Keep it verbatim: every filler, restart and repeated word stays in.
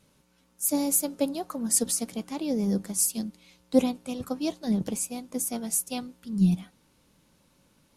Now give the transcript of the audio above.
Se desempeñó como subsecretario de Educación durante el gobierno del presidente Sebastián Piñera.